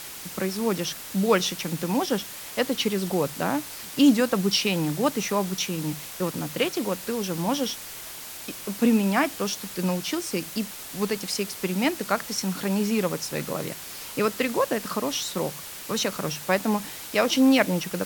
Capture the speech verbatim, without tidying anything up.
производишь больше, чем ты можешь, это через год, да, и идет обучение, год еще обучения. И вот на третий год ты уже можешь применять то, что ты научился, и вот эти все эксперименты как-то синхронизировать в своей голове. И вот три года – это хороший срок, вообще хороший. Поэтому я очень нервничаю, когда